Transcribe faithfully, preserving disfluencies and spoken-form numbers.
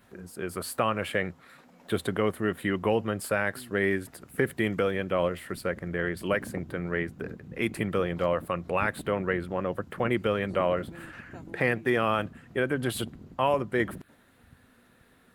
is, is astonishing. Just to go through a few, Goldman Sachs raised fifteen billion dollars for secondaries. Lexington raised an eighteen billion dollars fund. Blackstone raised one over twenty billion dollars. Pantheon, you know, they're just all the big